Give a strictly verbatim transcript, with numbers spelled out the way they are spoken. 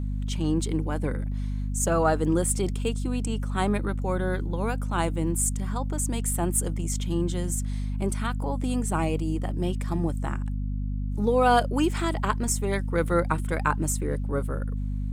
change in weather. So I've enlisted K Q E D climate reporter Laura Clivens to help us make sense of these changes and tackle the anxiety that may come with that. Laura, we've had atmospheric river after atmospheric river.